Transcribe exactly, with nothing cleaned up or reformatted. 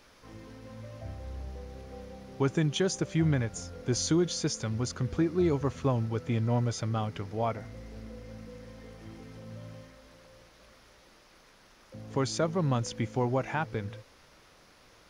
Within just a few minutes, the sewage system was completely overflown with the enormous amount of water. For several months before what happened,